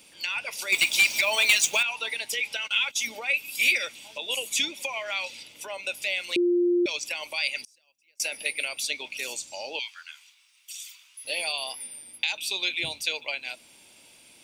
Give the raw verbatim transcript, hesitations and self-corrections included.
Not afraid to keep going as well. They're going to take down Achi right here. A little too far out from the family. Goes down by himself. D S M picking up single kills all over now. They are absolutely on tilt right now.